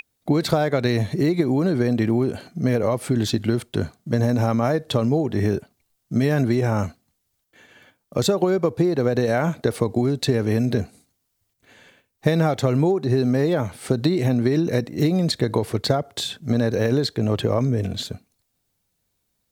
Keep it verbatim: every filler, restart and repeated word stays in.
Gud trækker det ikke unødvendigt ud med at opfylde sit løfte, men han har meget tålmodighed, mere end vi har. Og så røber Peter, hvad det er, der får Gud til at vente. Han har tålmodighed med jer, fordi han vil, at ingen skal gå fortabt, men at alle skal nå til omvendelse.